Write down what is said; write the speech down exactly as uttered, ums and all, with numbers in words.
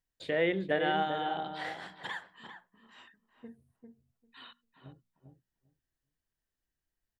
شايل ده انا.